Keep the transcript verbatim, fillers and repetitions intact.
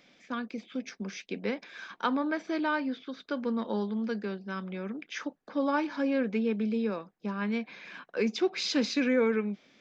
sanki suçmuş gibi. Ama mesela Yusuf'ta bunu oğlumda gözlemliyorum. Çok kolay hayır diyebiliyor. Yani ay, çok şaşırıyorum.